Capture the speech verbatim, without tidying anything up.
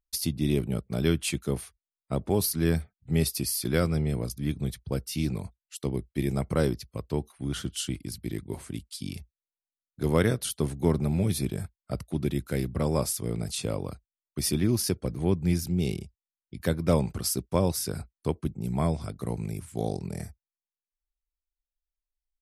спасти деревню от налетчиков, а после вместе с селянами воздвигнуть плотину, чтобы перенаправить поток, вышедший из берегов реки. Говорят, что в горном озере, откуда река и брала свое начало, поселился подводный змей, и когда он просыпался, то поднимал огромные волны.